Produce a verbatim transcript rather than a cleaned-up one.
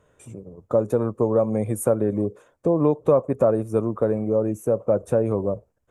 Cultural programme में हिस्सा ले लिए, तो लोग तो आपकी तारीफ ज़रूर करेंगे और इससे आपका अच्छा ही होगा।